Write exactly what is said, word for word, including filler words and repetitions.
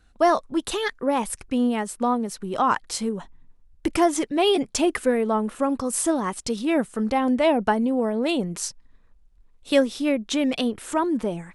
Well, we can't risk being as long as we ought to, because it mayn't take very long for Uncle Silas to hear from down there by New Orleans. He'll hear Jim ain't from there,